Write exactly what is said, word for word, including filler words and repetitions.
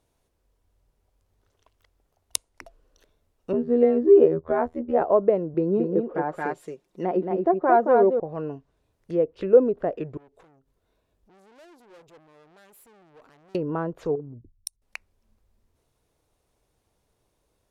Nzulenzu yɛ ekuraase bi a ɔbɛn Benin ekuraase na efiri Takoradi rekɔ hɔ no yɛ kilometer eduokron. Nzulenzu wɔ Dwomoro Mansin wɔ Anee Mantaw mu.